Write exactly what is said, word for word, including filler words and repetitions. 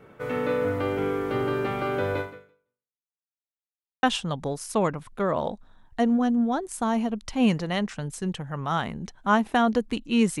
Fashionable sort of girl, and when once I had obtained an entrance into her mind, I found it the easiest